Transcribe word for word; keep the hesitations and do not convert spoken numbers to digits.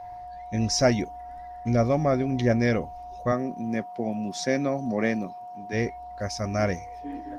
Ensayo: La doma de un llanero, Juan Nepomuceno Moreno, de Casanare.